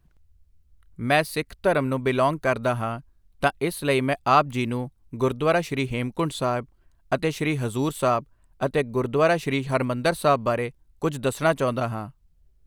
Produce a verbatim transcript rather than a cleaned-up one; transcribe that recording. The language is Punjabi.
ਮੈਂ ਸਿੱਖ ਧਰਮ ਨੂੰ ਬਿਲੋਂਗ ਕਰਦਾ ਹਾਂ ਤਾਂ ਇਸ ਲਈ ਮੈਂ ਆਪ ਜੀ ਨੂੰ ਗੁਰਦੁਆਰਾ ਸ਼੍ਰੀ ਹੇਮਕੁੰਟ ਸਾਹਿਬ ਅਤੇ ਸ਼੍ਰੀ ਹਜ਼ੂਰ ਸਾਹਿਬ ਅਤੇ ਗੁਰਦੁਆਰਾ ਸ਼੍ਰੀ ਹਰਿਮੰਦਰ ਸਾਹਿਬ ਬਾਰੇ ਕੁਝ ਦੱਸਣਾ ਚਾਹੁੰਦਾ ਹਾਂ।